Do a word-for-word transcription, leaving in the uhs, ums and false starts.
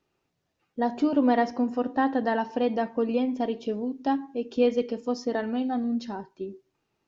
La ciurma era sconfortata dalla fredda accoglienza ricevuta e chiese che fossero almeno annunciati.